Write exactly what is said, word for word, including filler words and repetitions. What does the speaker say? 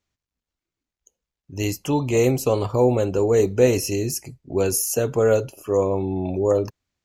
These two games on home and away basis were separate from World Cup.